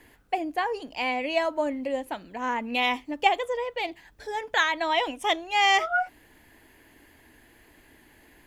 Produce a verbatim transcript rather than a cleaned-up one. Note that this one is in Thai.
เป็นเจ้าหญิงแอเรียลบนเรือสำราญไงแล้วแกก็จะได้เป็นเพื่อนปลาน้อยของฉันไง